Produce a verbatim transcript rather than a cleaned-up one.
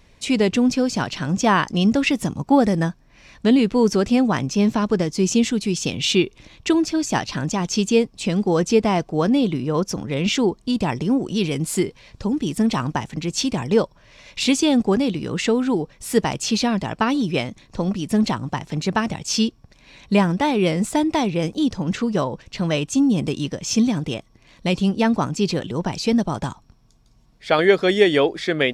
去的中秋小长假，您都是怎么过的呢？文旅部昨天晚间发布的最新数据显示，中秋小长假期间，全国接待国内旅游总人数 一点零五亿人次，同比增长 百分之七点六， 实现国内旅游收入 四百七十二点八亿元，同比增长 百分之八点七。 两代人、三代人一同出游，成为今年的一个新亮点。来听央广记者刘百轩的报道。赏月和夜游是每